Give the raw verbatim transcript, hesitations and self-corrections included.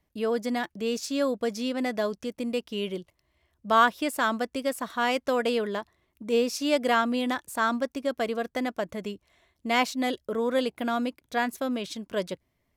യോജന ദേശീയ ഉപജീവന ദൗത്യത്തിന്റെ കീഴിൽ ബാഹ്യ സാമ്പത്തിക സഹായത്തോടെയുള്ള ദേശീയ ഗ്രാമീണ സാമ്പത്തിക പരിവർത്തന പദ്ധതി national rural economic transformation project